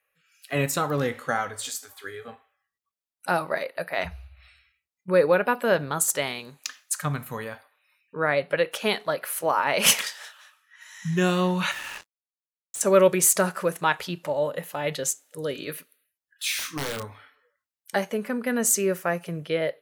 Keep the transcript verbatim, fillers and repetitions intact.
And it's not really a crowd, it's just the three of them. Oh, right. Okay. Wait, what about the Mustang? It's coming for you. Right, but it can't, like, fly. No. So it'll be stuck with my people if I just leave. True. I think I'm gonna see if I can get